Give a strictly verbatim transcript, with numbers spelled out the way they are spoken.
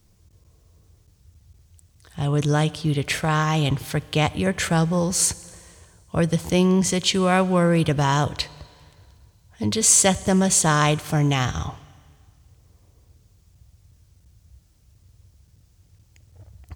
I would like you to try and forget your troubles or the things that you are worried about and just set them aside for now.